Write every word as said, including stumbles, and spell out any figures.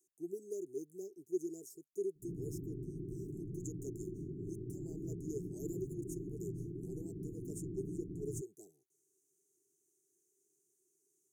কুমিল্লার মেঘনা উপজেলার সত্তরোর্ধ্ববয়স্ক দুই বীর মুক্তিযোদ্ধাকে মিথ্যা মামলা দিয়ে হয়রানি করছেন বলে গণমাধ্যমের কাছে অভিযোগ করেছেন তারা।